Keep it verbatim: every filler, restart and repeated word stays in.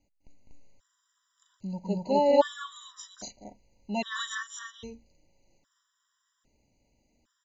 Ну какая Мария?